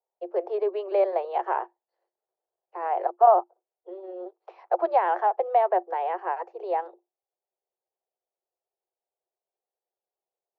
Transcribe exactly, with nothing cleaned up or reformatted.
มีพื้นที่ได้วิ่งเล่นอะไรอย่างเงี้ยค่ะใช่แล้วก็ อืมแล้วคุณอย่างล่ะคะเป็นแมวแบบไหนอะคะที่เลี้ยง